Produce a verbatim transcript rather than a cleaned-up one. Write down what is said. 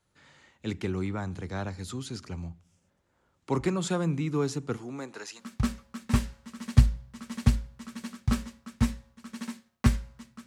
El que lo iba a entregar a Jesús exclamó: ¿por qué no se ha vendido ese perfume en trescientos?